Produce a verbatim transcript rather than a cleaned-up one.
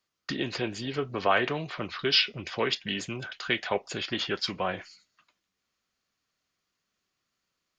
Die intensive Beweidung von Frisch- und Feuchtwiesen trägt hauptsächlich hierzu bei.